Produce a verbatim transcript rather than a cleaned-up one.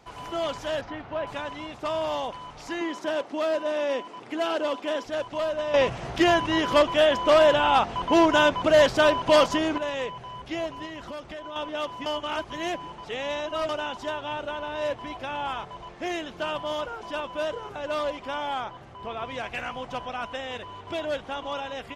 No sé si fue Cañizo. ¡Sí se puede! ¡Claro que se puede! ¿Quién dijo que esto era una empresa imposible? ¿Quién dijo que no había opción Madrid? Si Zamora se agarra a la épica, el Zamora se aferra a la heroica. Todavía queda mucho por hacer, pero el Zamora elegir.